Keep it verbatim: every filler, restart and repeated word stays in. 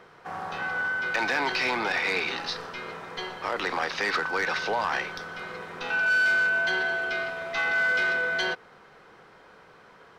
And then came the haze. Hardly my favorite way to fly.